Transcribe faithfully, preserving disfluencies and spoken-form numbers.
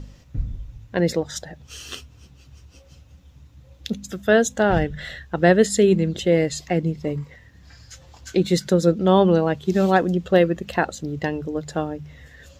And he's lost it. It's the first time I've ever seen him chase anything. He just doesn't normally, like, you know, like when you play with the cats and you dangle a toy.